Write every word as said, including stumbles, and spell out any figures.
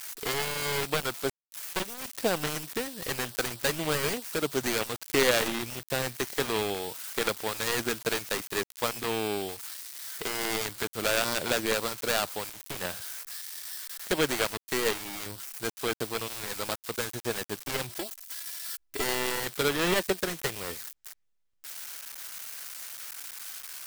Eh, bueno, pues técnicamente en el treinta y nueve, pero pues digamos que hay mucha gente que lo que lo pone desde el treinta y tres cuando eh, empezó la, la guerra entre Japón y China. Que pues digamos que ahí después se fueron uniendo más potencias en ese tiempo. Eh, pero yo diría que el treinta y nueve.